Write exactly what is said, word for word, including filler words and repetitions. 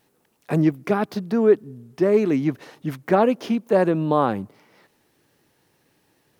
And you've got to do it daily. You've, you've got to keep that in mind.